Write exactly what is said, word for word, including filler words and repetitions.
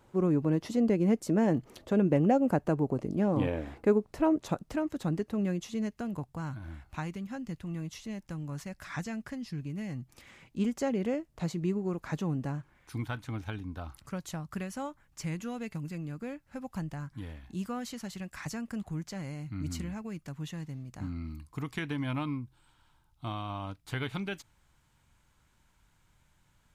으로 이번에 추진되긴 했지만 저는 맥락은 같다 보거든요. 예. 결국 트럼프, 저, 트럼프 전 대통령이 추진했던 것과 음. 바이든 현 대통령이 추진했던 것의 가장 큰 줄기는 일자리를 다시 미국으로 가져온다. 중산층을 살린다. 그렇죠. 그래서 제조업의 경쟁력을 회복한다. 예. 이것이 사실은 가장 큰 골자에 음. 위치를 하고 있다 보셔야 됩니다. 음. 그렇게 되면은 어, 제가 현대